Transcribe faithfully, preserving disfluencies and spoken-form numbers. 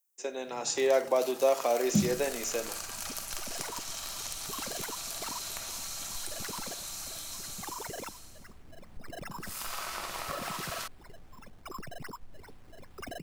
Zenen hasierak batuta jarri zieten izena.